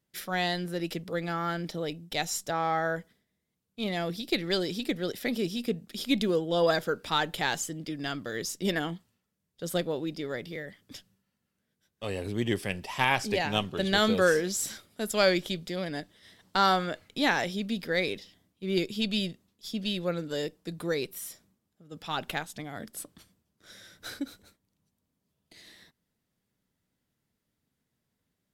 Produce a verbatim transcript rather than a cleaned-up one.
friends that he could bring on to like guest star. You know, he could really, he could really, frankly, he could, he could do a low effort podcast and do numbers, you know, just like what we do right here. Oh yeah. Cause we do fantastic yeah, numbers. The numbers. That's why we keep doing it. Um, yeah, he'd be great. He'd be, he'd be, he'd be one of the, the greats of the podcasting arts.